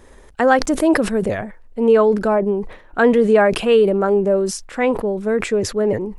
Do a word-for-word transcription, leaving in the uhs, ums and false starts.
I like to think of her there, in the old garden, under the arcade among those tranquil, virtuous women,